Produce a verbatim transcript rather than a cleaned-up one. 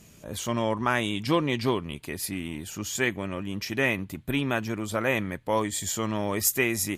Sono ormai giorni e giorni che si susseguono gli incidenti, prima a Gerusalemme, poi si sono estesi